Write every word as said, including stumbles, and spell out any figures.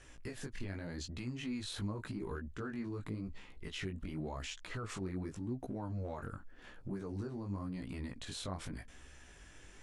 If the piano is dingy, smoky, or dirty looking, it should be washed carefully with lukewarm water, with a little ammonia in it to soften it.